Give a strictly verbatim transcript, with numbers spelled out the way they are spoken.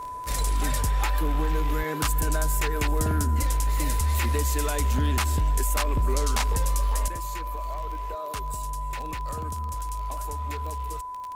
I could win a gram and still not say a word. See that shit like dreads, it's all a blur. That shit for all the dogs on the earth. I fuck with no pussy.